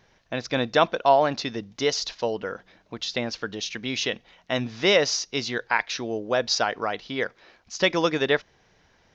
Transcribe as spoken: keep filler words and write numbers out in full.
and it's going to dump it all into the dist folder, which stands for distribution. And this is your actual website right here. Let's take a look at the difference.